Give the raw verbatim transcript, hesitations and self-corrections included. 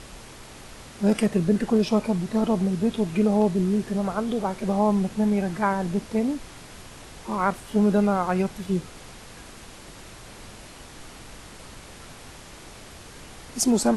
وهي كانت البنت كل شويه كانت بتهرب من البيت وتجيله هو بالليل تنام عنده، وبعد كده هو اما تنام يرجعها على البيت تاني. اه عارف الفيلم ده انا عيطت فيه. اسمه سام